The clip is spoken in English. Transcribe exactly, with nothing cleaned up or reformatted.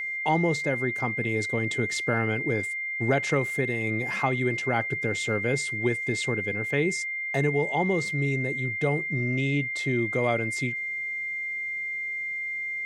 almost every company is going to experiment with retrofitting how you interact with their service with this sort of interface. And it will almost mean that you don't need to go out and seek